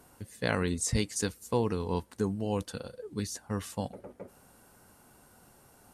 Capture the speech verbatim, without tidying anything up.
Fairy takes a photo of the water with her phone.